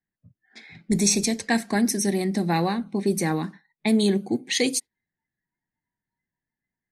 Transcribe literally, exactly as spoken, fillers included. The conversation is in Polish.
Gdy się ciotka w końcu zorientowała, powiedziała: — Emilku, przyjdź